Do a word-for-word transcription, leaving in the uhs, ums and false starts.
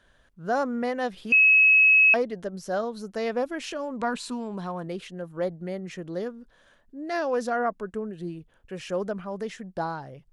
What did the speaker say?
The men of Helios prided themselves that they have ever shown Barsoom how a nation of red men should live. Now is our opportunity to show them how they should die.